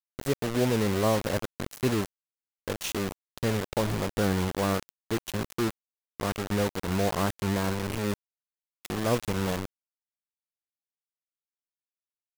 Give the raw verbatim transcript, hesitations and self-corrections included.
Has the old woman in love ever considered that she tended upon him a burning want, rich and fruit, like his milk with a more icy man than his? She loved him then.